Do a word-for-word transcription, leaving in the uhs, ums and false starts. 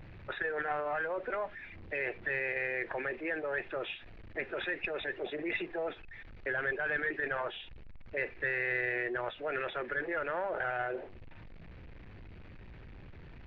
de un lado al otro, este, cometiendo estos estos hechos, estos ilícitos que lamentablemente nos este nos bueno nos sorprendió, ¿no? Uh,